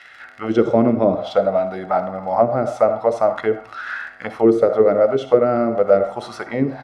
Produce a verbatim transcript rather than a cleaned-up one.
به ویژه خانم ها شنونده برنامه ما هم هستن. خواستم که این فرصت رو غنیمت بشمارم و در خصوص این